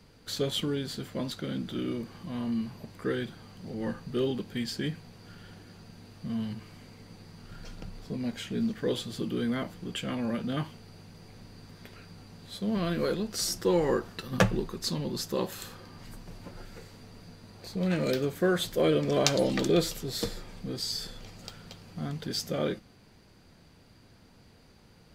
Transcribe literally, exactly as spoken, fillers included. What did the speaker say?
accessories if one's going to um, upgrade or build a P C. Um, so I'm actually in the process of doing that for the channel right now. So anyway, let's start and have a look at some of the stuff. So anyway, the first item that I have on the list is this anti-static